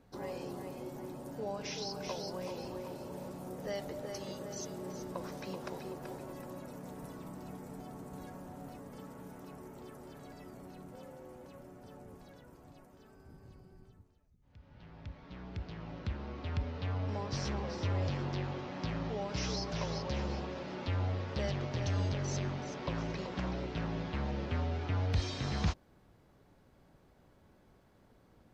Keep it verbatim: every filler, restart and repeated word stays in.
rain washes away the deeds of people.